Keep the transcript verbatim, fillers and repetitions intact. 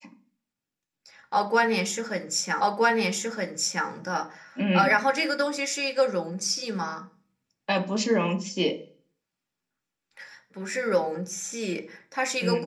哦，关联是很强哦，关联是很强的。呃，然嗯，后这个东西是一个容器吗？呃，不是容器。不是容器，它是一个固